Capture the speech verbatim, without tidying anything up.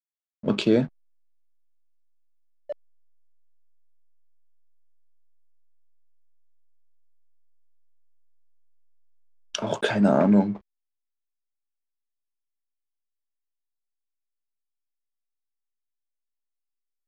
Okay. Auch keine Ahnung.